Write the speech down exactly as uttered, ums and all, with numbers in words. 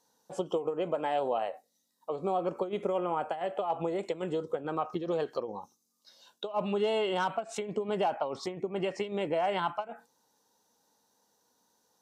Full tutorial बनाया हुआ है। अब उसमें अगर कोई भी प्रॉब्लम आता है तो आप मुझे कमेंट जरूर करना, मैं आपकी जरूर हेल्प करूँगा। तो अब मुझे यहाँ पर सीन टू में जाता हूँ। सीन टू में जैसे ही मैं गया, यहाँ पर